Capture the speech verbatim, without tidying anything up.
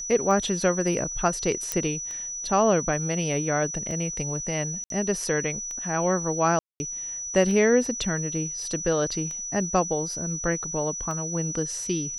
It watches over the apostate city, taller by many a yard than anything within, and asserting, however wildly, that here is eternity, stability, and bubbles unbreakable upon a windless sea.